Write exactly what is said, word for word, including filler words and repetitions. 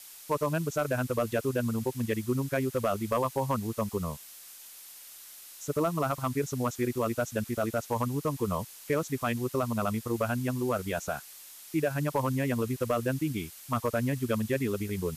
Potongan besar dahan tebal jatuh dan menumpuk menjadi gunung kayu tebal di bawah pohon wutong kuno. Setelah melahap hampir semua spiritualitas dan vitalitas pohon wutong kuno, Chaos Divine Wood telah mengalami perubahan yang luar biasa. Tidak hanya pohonnya yang lebih tebal dan tinggi, mahkotanya juga menjadi lebih rimbun.